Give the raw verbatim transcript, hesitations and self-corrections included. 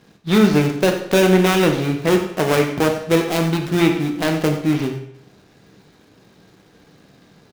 Using such terminology helps avoid possible ambiguity and confusion.